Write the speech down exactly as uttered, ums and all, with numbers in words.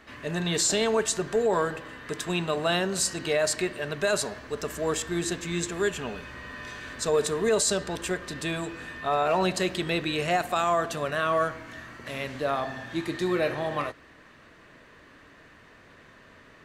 And then you sandwich the board between the lens, the gasket, and the bezel with the four screws that you used originally. So it's a real simple trick to do. Uh, it'll only take you maybe a half hour to an hour, and um, you could do it at home on a